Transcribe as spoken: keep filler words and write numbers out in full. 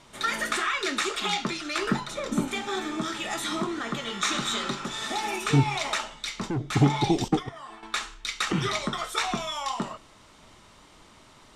Eyes of diamonds, you can't beat me. Step up and walk your ass home like an Egyptian. Hey, yeah!